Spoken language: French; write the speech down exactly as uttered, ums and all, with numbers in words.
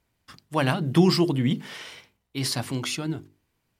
voilà, d'aujourd'hui. Et ça fonctionne